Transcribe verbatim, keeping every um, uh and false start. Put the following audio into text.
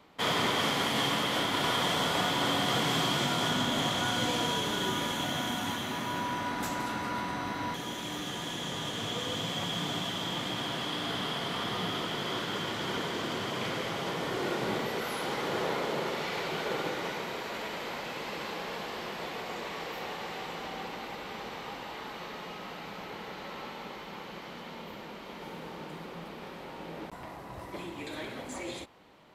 Linie dreiundsiebzig.